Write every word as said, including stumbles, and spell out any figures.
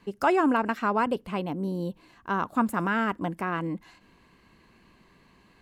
ก็ยอมรับนะคะว่าเด็กไทยเนี่ยมีความสามารถเหมือนกัน